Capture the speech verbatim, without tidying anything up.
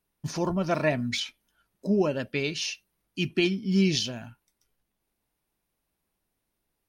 En forma de rems, cua de peix i pell llisa.